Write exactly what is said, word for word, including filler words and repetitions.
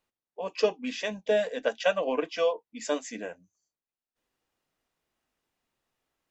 Otso Bixente eta Txano Gorritxo izan ziren.